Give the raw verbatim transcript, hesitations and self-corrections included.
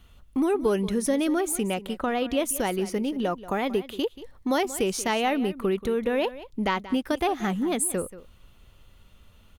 মোৰ বন্ধুজনে মই চিনাকি কৰাই দিয়া ছোৱালীজনীক লগ কৰা দেখি মই চেশ্বায়াৰ মেকুৰীটোৰ দৰে দাঁত নিকটাই হাঁহি আছোঁ।